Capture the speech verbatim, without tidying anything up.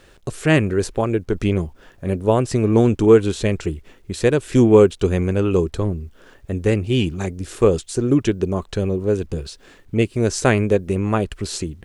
"A friend," responded Peppino, and advancing alone towards the sentry, he said a few words to him in a low tone, and then he, like the first, saluted the nocturnal visitors, making a sign that they might proceed.